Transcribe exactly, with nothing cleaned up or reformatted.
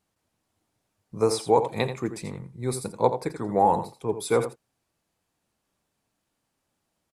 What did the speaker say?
The SWAT entry team used an optical wand to observe